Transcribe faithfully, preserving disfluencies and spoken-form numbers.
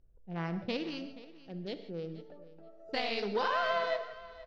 And I'm Katie, and this is Say What?